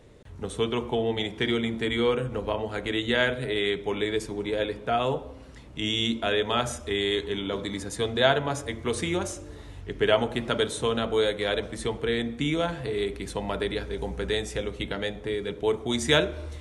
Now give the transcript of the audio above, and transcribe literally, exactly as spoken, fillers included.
Nosotros como Ministerio del Interior nos vamos a querellar eh, por ley de seguridad del Estado y además eh, la utilización de armas explosivas. Esperamos que esta persona pueda quedar en prisión preventiva, eh, que son materias de competencia lógicamente del Poder Judicial.